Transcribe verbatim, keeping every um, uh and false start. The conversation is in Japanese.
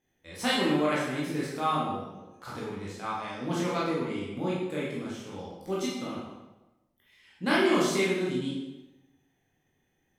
えー、最後に終わらせたのいつですかのカテゴリーでした。えー、面白カテゴリー、もう一回いきましょう。ポチッとな。何をしているときに